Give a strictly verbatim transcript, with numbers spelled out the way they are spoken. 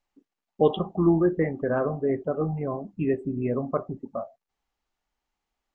Otros clubes se enteraron de esta reunión y decidieron participar.